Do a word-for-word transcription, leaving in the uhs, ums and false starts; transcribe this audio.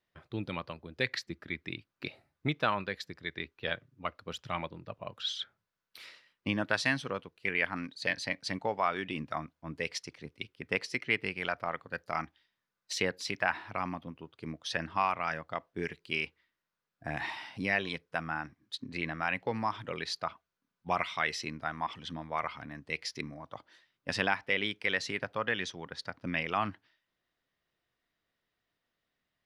tuntematon kuin tekstikritiikki. Mitä on tekstikritiikkiä vaikkapa Raamatun tapauksessa? Niin no, tämä sensuroitu kirjahan, sen, sen, sen kovaa ydintä on, on tekstikritiikki. Tekstikritiikillä tarkoitetaan sitä Raamatun tutkimuksen haaraa, joka pyrkii jäljittämään siinä määrin kuin on mahdollista varhaisin tai mahdollisimman varhainen tekstimuoto. Ja se lähtee liikkeelle siitä todellisuudesta, että meillä on